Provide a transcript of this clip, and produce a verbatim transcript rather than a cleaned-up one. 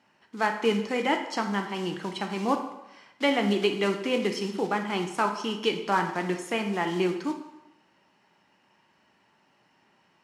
và tiền thuê đất trong năm hai nghìn không trăm hai mươi mốt. Đây là nghị định đầu tiên được Chính phủ ban hành sau khi kiện toàn và được xem là liều thuốc